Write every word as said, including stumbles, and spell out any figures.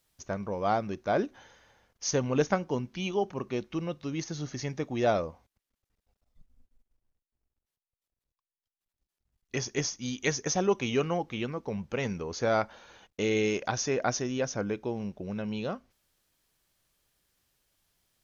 están rodando y tal, se molestan contigo porque tú no tuviste suficiente cuidado. Es, es, y es, es algo que yo no, que yo no comprendo. O sea, eh, hace, hace días hablé con, con una amiga.